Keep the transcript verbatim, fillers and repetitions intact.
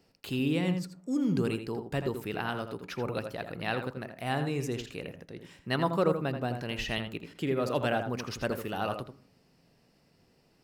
Kéjenc, undorító pedofil állatok csorgatják a nyálukat, mert elnézést kérek, tehát, hogy nem akarok megbántani senkit, kivéve az aberált mocskos pedofil állatok.